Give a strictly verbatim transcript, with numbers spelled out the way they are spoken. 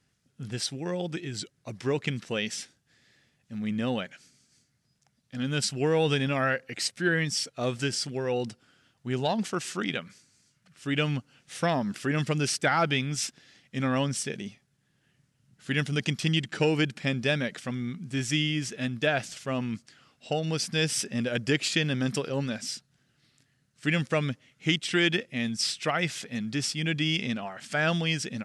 This world is a broken place, and we know it. And in this world and in our experience of this world, we long for freedom. Freedom from, freedom from the stabbings in our own city. Freedom from the continued COVID pandemic, from disease and death, from homelessness and addiction and mental illness. Freedom from hatred and strife and disunity in our families, in